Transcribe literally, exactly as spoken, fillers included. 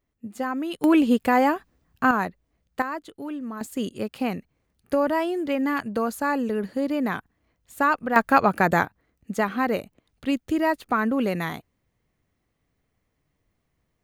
ᱡᱟᱢᱤᱼᱩᱞᱼᱦᱤᱠᱟᱭᱟ ᱟᱨ ᱛᱟᱡᱼᱩᱞᱼᱢᱟᱥᱤ ᱮᱠᱷᱮᱱ ᱛᱚᱨᱟᱭᱤᱱ ᱨᱮᱱᱟᱜ ᱫᱚᱥᱟᱨ ᱞᱟᱹᱲᱦᱟᱹᱭ ᱨᱮᱱᱟᱜ ᱥᱟᱵ ᱨᱟᱠᱟᱵ ᱟᱠᱟᱫᱟ, ᱡᱟᱦᱟᱸᱨᱮ ᱯᱨᱤᱛᱷᱤᱨᱟᱡᱽ ᱯᱟᱸᱰᱩ ᱞᱮᱱᱟᱭ ᱾